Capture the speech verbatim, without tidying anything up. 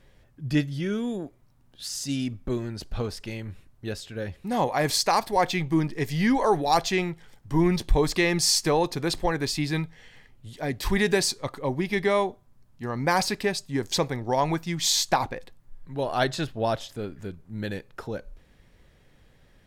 Did you see Boone's post game yesterday? No, I have stopped watching Boone. If you are watching Boone's post games still to this point of the season, I tweeted this a, a week ago. You're a masochist. You have something wrong with you. Stop it. Well, I just watched the, the minute clip.